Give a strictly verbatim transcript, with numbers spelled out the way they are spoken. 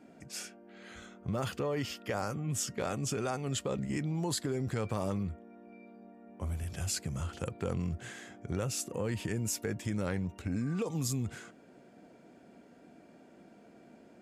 Macht euch ganz, ganz lang und spannt jeden Muskel im Körper an. Und wenn ihr das gemacht habt, dann lasst euch ins Bett hinein plumpsen